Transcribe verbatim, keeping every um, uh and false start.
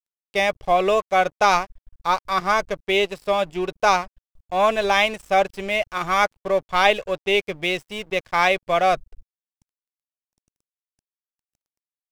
केँ फॉलो करताह आ अहाँक पेज सँ जुड़ताह, ऑनलाइन सर्चमे अहाँक प्रोफाइल ओतेक बेसी देखाय पड़त।